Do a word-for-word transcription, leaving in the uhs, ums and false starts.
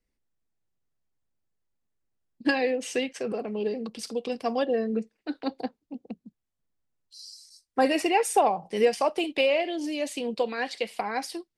Ah, eu sei que você adora morango, por isso que eu vou plantar morango. Mas aí seria só, entendeu? Só temperos e, assim, o tomate que é fácil.